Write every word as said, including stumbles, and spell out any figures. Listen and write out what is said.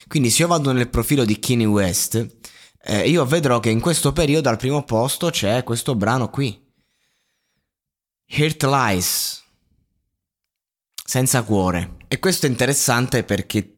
Quindi se io vado nel profilo di Kanye West, eh, io vedrò che in questo periodo al primo posto c'è questo brano qui, Heart Lies, senza cuore. E questo è interessante perché